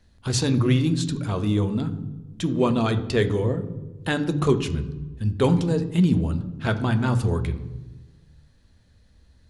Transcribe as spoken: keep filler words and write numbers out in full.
I send greetings to Aliona, to One-Eyed Tagore, and the coachman, and don't let anyone have my mouth organ.